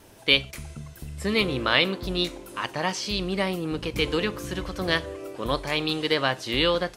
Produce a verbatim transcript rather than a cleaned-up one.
で、常に前向きに新しい未来に向けて努力することがこのタイミングでは重要だと